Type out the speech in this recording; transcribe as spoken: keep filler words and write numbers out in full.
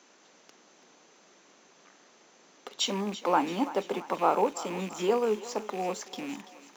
почему планеты при повороте не делаются плоскими